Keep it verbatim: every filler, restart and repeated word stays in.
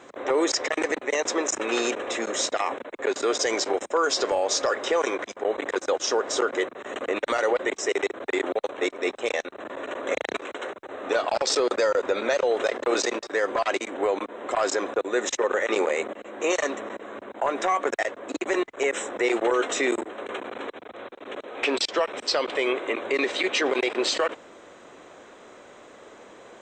those kind of advancements need to stop, because those things will first of all start killing people because they'll short circuit, and no matter what they say, they, they won't, they, they can. And the, also their, the metal that goes into their body will cause them to live shorter anyway. And on top of that, even if they were to construct something in, in the future, when they construct